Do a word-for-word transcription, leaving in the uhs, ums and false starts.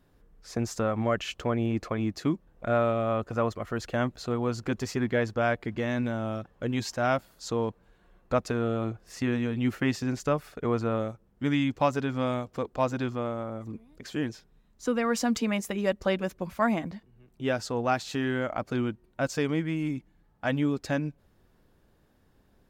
since the March twenty twenty-two, because uh, that was my first camp. So it was good to see the guys back again, uh, a new staff. So got to see uh, new faces and stuff. It was a really positive, uh, positive uh, experience. So there were some teammates that you had played with beforehand. Mm-hmm. Yeah. So last year I played with, I'd say maybe I knew ten.